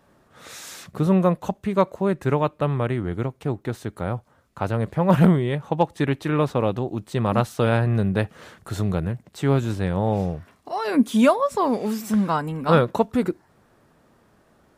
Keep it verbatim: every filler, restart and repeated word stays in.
그 순간 커피가 코에 들어갔단 말이 왜 그렇게 웃겼을까요? 가정의 평화를 위해 허벅지를 찔러서라도 웃지 말았어야 했는데 그 순간을 지워주세요. 어, 이거 귀여워서 웃은 거 아닌가? 네, 커피 그...